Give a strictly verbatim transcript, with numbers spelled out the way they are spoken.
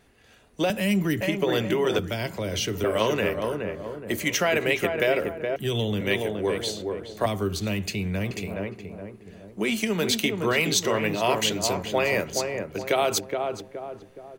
Let angry people angry, endure angry. the backlash of their own anger. Own anger. If you try, if to, make you try to make it better, you'll only, make, you'll it only make it worse. Proverbs nineteen nineteen. We humans we keep humans brainstorming, brainstorming options and plans, plans but God's, God's, God's, God's